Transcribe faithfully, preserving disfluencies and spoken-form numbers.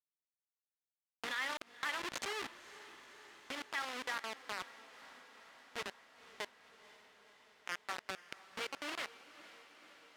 And I don't, I don't see him telling Donald Trump, you know, maybe he is.